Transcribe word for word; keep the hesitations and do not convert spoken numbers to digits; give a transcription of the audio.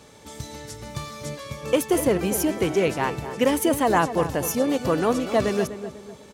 Este servicio te llega gracias a la aportación económica de nuestro